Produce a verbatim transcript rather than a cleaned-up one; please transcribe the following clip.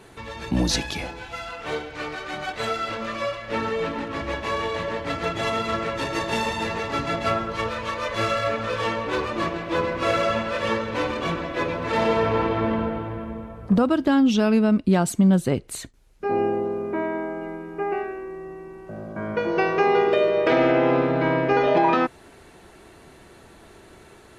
музыке. Dobar dan, želi vam Jasmina Zec.